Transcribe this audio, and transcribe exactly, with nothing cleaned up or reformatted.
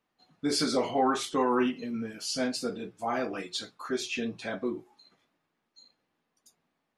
This is a horror story in the sense that it violates a Christian taboo.